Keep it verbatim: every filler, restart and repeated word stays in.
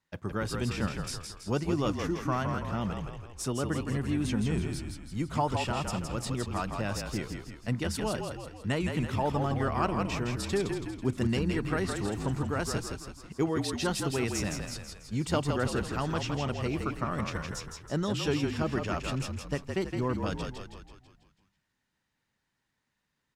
At Progressive Insurance, whether you love true crime or comedy, celebrity interviews or news, you call the shots on what's in your podcast queue. And guess what? Now you can call them on your auto insurance too, with the Name Your Price tool from Progressive. It works just the way it sounds. You tell Progressive how much you want to pay for car insurance, and they'll show you coverage options that fit your budget.